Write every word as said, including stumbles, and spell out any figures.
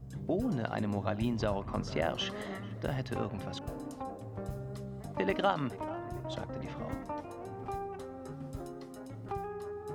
Ohne eine moralinsaure Concierge, da hätte irgendwas... Telegramm, sagte die Frau.